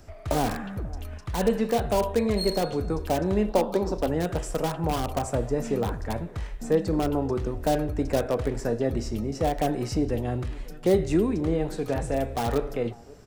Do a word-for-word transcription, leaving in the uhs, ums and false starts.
Nah, ada juga topping yang kita butuhkan. Ini topping sebenarnya terserah mau apa saja, silahkan. Saya cuma membutuhkan tiga topping saja di sini. Saya akan isi dengan keju. Ini yang sudah saya parut keju.